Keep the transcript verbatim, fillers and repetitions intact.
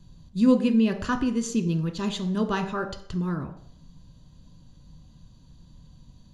You will give me a copy this evening, which I shall know by heart tomorrow.